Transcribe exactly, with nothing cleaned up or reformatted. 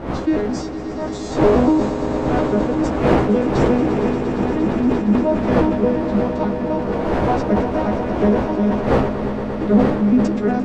Don't need to